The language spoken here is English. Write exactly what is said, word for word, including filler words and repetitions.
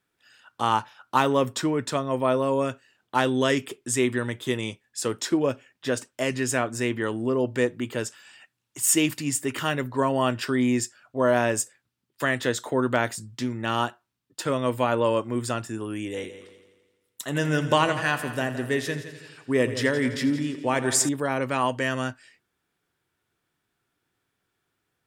Uh, I love Tua Tagovailoa. I like Xavier McKinney. So Tua just edges out Xavier a little bit because safeties, they kind of grow on trees, whereas franchise quarterbacks do not. Tagovailoa moves on to the Elite Eight. And then in the bottom half of that division, we had Jerry Jeudy, wide receiver out of Alabama.